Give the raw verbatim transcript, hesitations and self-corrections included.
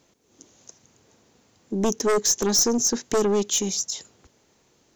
битва экстрасенсов первая часть